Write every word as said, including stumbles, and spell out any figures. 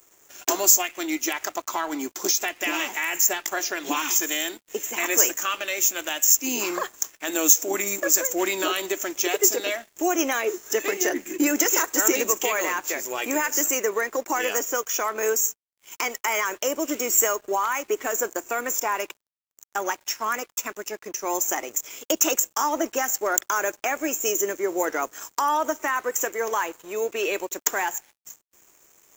Almost like when you jack up a car, when you push that down, yes. it adds that pressure and yes. locks it in. Exactly. And it's the combination of that steam and those forty, was it forty-nine different jets in there? forty-nine different jets. You just have to see the before and after. You have to see the wrinkle part yeah. of the silk charmeuse. And, and I'm able to do silk. Why? Because of the thermostatic electronic temperature control settings. It takes all the guesswork out of every season of your wardrobe. All the fabrics of your life, you will be able to press